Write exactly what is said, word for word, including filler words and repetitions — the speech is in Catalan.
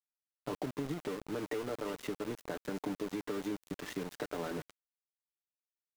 El compositor manté una relació d'amistat amb compositors i institucions catalanes.